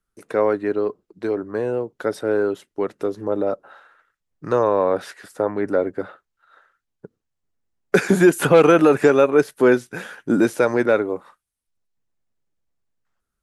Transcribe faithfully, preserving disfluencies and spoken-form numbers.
El Caballero de Olmedo, Casa de dos puertas, mala. No, es que está muy larga. Sí, estaba re larga la respuesta. Está muy largo.